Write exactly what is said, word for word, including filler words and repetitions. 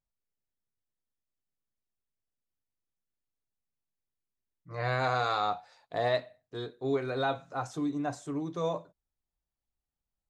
Ah, è l- u- la- assu- in assoluto